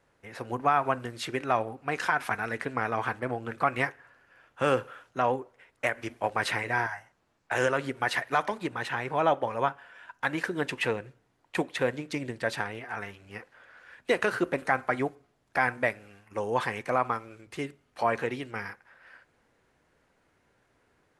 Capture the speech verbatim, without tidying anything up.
สมมุติว่าวันหนึ่งชีวิตเราไม่คาดฝันอะไรขึ้นมาเราหันไปมองเงินก้อนเนี้ยเออเราแอบหยิบออกมาใช้ได้เออเราหยิบมาใช้เราต้องหยิบมาใช้เพราะเราบอกแล้วว่าอันนี้คือเงินฉุกเฉินฉุกเฉินจริงๆถึงจะใช้อะไรอย่างเงี้ยเนี่ยก็คือเป็นการประยุกต์การแบ่งโหลไหกะละมังที่พลอยเคยได้ยินมา